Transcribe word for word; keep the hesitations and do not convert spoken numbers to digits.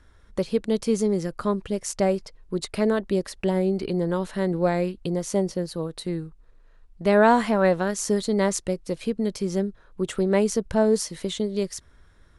That hypnotism is a complex state which cannot be explained in an offhand way in a sentence or two. There are, however, certain aspects of hypnotism which we may suppose sufficiently explained.